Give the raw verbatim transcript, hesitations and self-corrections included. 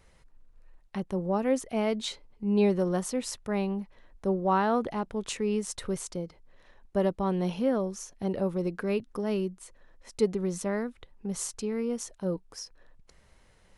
At the water's edge, near the lesser spring, the wild apple trees twisted, but upon the hills and over the great glades stood the reserved, mysterious oaks.